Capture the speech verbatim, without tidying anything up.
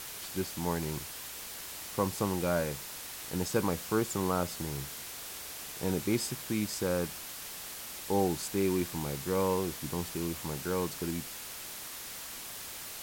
this morning from some guy, and it said my first and last name, and it basically said, oh, stay away from my girl. If you don't stay away from my girl, it's gonna be